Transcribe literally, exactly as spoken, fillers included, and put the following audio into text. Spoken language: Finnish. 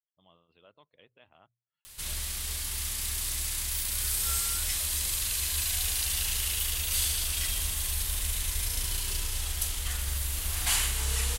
Ja mä olin sillä, että okei, tehdään.